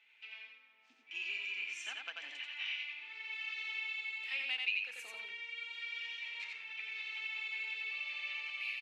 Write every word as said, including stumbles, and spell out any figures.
धीरे-धीरे सब बदल जाता है। भाई मैं बेकसूर हूँ।